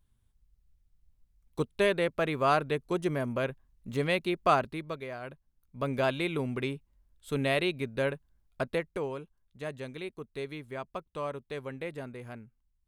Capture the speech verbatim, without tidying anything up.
ਕੁੱਤੇ ਦੇ ਪਰਿਵਾਰ ਦੇ ਕੁੱਝ ਮੈਂਬਰ ਜਿਵੇਂ ਕਿ ਭਾਰਤੀ ਬਘਿਆੜ, ਬੰਗਾਲੀ ਲੂੰਬੜੀ, ਸੁਨਹਿਰੀ ਗਿੱਦੜ ਅਤੇ ਢੋਲ ਜਾਂ ਜੰਗਲੀ ਕੁੱਤੇ ਵੀ ਵਿਆਪਕ ਤੌਰ ਉੱਤੇ ਵੰਡੇ ਜਾਂਦੇ ਹਨ।